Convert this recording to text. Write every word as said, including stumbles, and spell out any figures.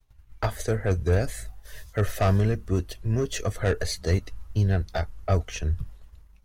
After her death, her family put much of her estate in an auction.